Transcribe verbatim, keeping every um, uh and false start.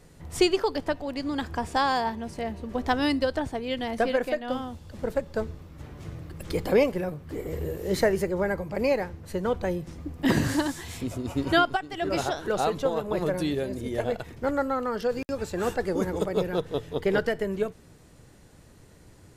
Sí, dijo que está cubriendo unas casadas, no sé, supuestamente otras salieron a decir está perfecto, que no. Está perfecto. Que está bien, que, la, que ella dice que es buena compañera, se nota ahí. No, aparte lo que los, yo... Los hechos demuestran. No, no, no, no, yo digo que se nota que es buena compañera, que no te atendió